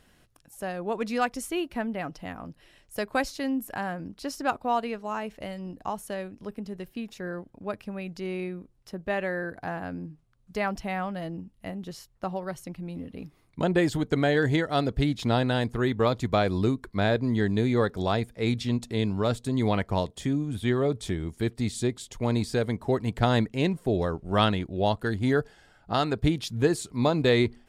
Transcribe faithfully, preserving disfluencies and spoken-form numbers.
So what would you like to see come downtown? So questions um, just about quality of life, and also look into the future. What can we do to better um, downtown and, and just the whole Ruston community? Mondays with the Mayor here on the Peach nine ninety-three, brought to you by Luke Madden, your New York Life agent in Ruston. You want to call two oh two, five six two seven. Courtney Keim in for Ronnie Walker here on the Peach this Monday.